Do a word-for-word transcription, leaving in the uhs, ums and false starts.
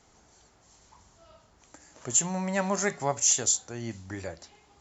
почему у меня мужик вообще стоит блядь